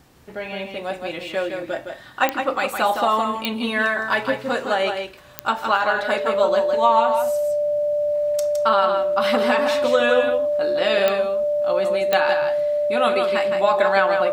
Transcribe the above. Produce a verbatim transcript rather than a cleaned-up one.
bring anything with me to show you, but I could put my cell phone in here. I could put like a flatter type of a lip gloss, um, eyelash glue. Hello, always need that. You don't want to be walking around with like